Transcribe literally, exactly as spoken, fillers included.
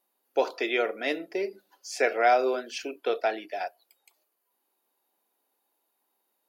Posteriormente cerrado en su totalidad.